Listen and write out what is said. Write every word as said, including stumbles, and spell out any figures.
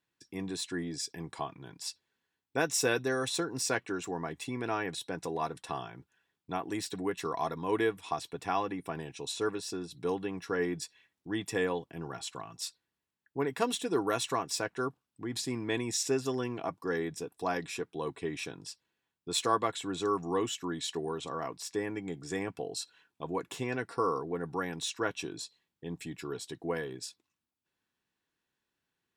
industries, and continents. That said, there are certain sectors where my team and I have spent a lot of time, not least of which are automotive, hospitality, financial services, building trades, retail, and restaurants. When it comes to the restaurant sector, we've seen many sizzling upgrades at flagship locations. The Starbucks Reserve Roastery stores are outstanding examples of what can occur when a brand stretches in futuristic ways.